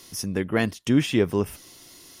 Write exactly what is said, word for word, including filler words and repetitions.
in the Grand Duchy of Lithuania.